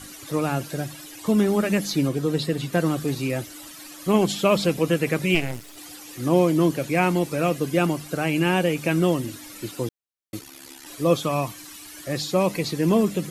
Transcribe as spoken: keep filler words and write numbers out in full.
l'altra, come un ragazzino che dovesse recitare una poesia. Non so se potete capire. Noi non capiamo, però dobbiamo trainare i cannoni, rispose. Lo so, e so che siete molto più